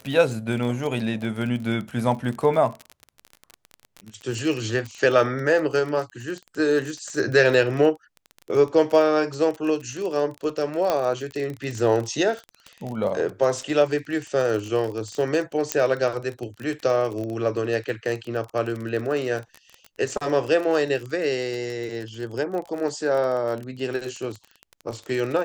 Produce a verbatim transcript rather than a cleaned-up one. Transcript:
pillage, de nos jours, il est devenu de plus en plus commun. Je te jure, j'ai fait la même remarque juste, euh, juste dernièrement. Euh, comme par exemple, l'autre jour, un pote à moi a jeté une pizza entière Oula. euh, parce qu'il avait plus faim, genre sans même penser à la garder pour plus tard ou la donner à quelqu'un qui n'a pas le- les moyens. Et ça m'a vraiment énervé et j'ai vraiment commencé à lui dire les choses. Parce qu'il y en a,